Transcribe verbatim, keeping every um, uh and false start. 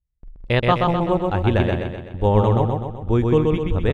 এটা সংগত আহিলে বৰ্ণনক বৈকল্পিকভাৱে